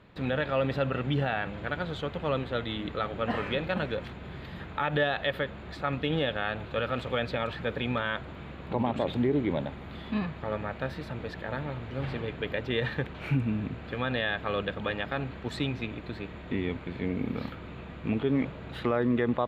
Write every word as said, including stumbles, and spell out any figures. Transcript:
sebenarnya kalau misal berlebihan, karena kan sesuatu kalau misal dilakukan berlebihan kan agak ada efek sampingnya kan, itu ada konsekuensi yang harus kita terima. Kalau mata sendiri gimana? Hmm. Kalau mata sih sampai sekarang alhamdulillah masih baik-baik aja ya. Cuman ya kalau udah kebanyakan pusing sih itu sih. Iya pusing. Mungkin selain game P U